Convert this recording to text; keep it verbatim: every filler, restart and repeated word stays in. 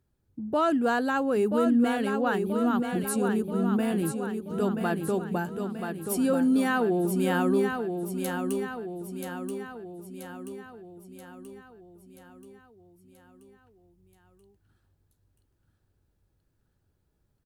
Bọ́ọ̀lù aláwọ̀ ewé mẹ́rin wà nínú àpótí onígun mẹ́rin dọ́gbadọ́gba tí ó ní àwọ̀ omi aró.